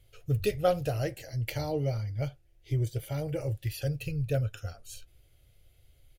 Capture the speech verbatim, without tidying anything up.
With Dick Van Dyke and Carl Reiner, he was the founder of Dissenting Democrats.